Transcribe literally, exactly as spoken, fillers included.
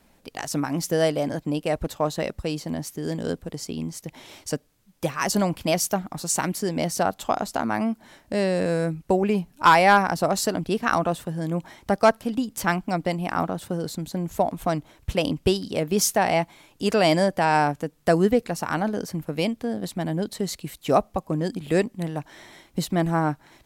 Det er der så mange steder i landet, den ikke er, på trods af, at priserne er steget noget på det seneste. Så det har altså nogle knaster, og så samtidig med, så tror jeg også, der er mange øh, boligejere, altså også selvom de ikke har afdragsfrihed nu, der godt kan lide tanken om den her afdragsfrihed som sådan en form for en plan B, at hvis der er et eller andet, der, der, der udvikler sig anderledes end forventet, hvis man er nødt til at skifte job og gå ned i løn, eller hvis man har